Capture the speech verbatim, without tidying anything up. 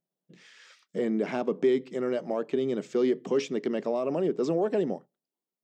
and have a big internet marketing and affiliate push, and they can make a lot of money. It doesn't work anymore.